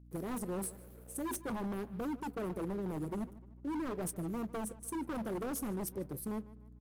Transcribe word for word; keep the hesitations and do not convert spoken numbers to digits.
Querazgos, seis Colima, veinte cuarenta y nueve Nayarit, uno Aguascalientes, cincuenta y dos San Luis Potosí,